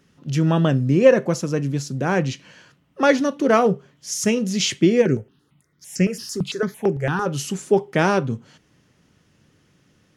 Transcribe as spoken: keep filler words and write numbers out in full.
de uma maneira com essas adversidades mais natural, sem desespero, sem se sentir afogado, sufocado.